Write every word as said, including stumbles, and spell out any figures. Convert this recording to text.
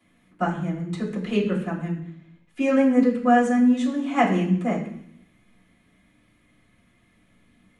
by him and took the paper from him, feeling that it was unusually heavy and thick.